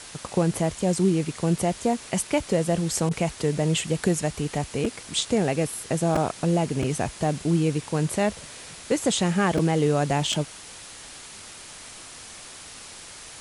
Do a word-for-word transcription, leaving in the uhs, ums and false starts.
a koncertje, az újévi koncertje. Ezt kétezer-huszonkettőben is ugye közvetítették, és tényleg ez, ez a, a legnézettebb újévi koncert. Összesen három előadása